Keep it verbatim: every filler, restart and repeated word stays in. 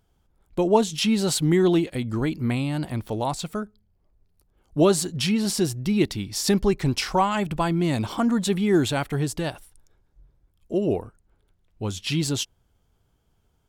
But was Jesus merely a great man and philosopher? Was Jesus' deity simply contrived by men hundreds of years after his death? Or was Jesus